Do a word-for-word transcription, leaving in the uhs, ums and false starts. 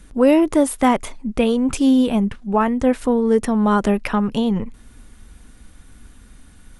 Where does that dainty and wonderful little mother come in?